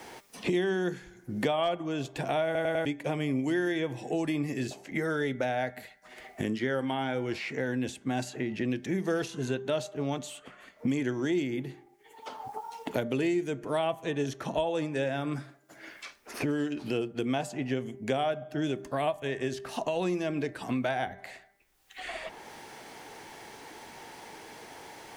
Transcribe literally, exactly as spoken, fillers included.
Here, God was tired, becoming weary of holding his fury back, and Jeremiah was sharing this message. In the two verses that Dustin wants me to read, I believe the prophet is calling them through the, the message of God through the prophet is calling them to come back.